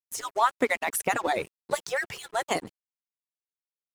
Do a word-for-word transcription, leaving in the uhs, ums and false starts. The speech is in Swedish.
you'll want for your next getaway, like European linen.